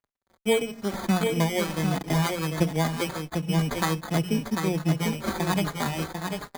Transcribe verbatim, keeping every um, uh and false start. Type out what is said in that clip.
More than that, I think